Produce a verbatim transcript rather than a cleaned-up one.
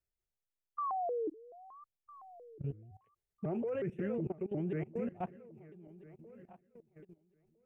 Ben bu arada şey olmuştum. Onu